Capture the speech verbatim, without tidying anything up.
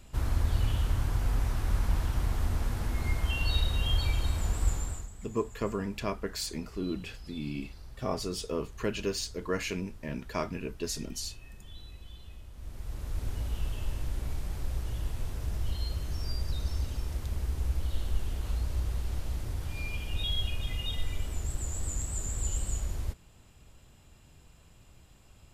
The book covering topics include the causes of prejudice, aggression, and cognitive dissonance.